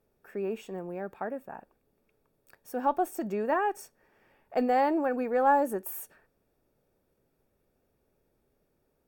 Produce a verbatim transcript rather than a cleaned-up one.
creation, and we are part of that. So help us to do that. And then when we realize it's